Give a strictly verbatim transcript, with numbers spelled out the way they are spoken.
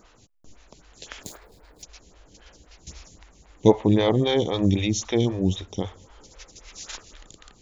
популярная английская музыка